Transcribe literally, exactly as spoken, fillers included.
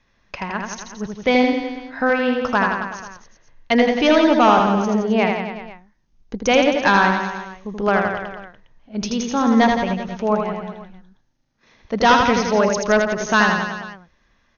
cast with thin, hurrying clouds, and the feeling of autumn was in the air. But David's eyes were blurred, and he saw nothing before him. The doctor's voice broke the silence.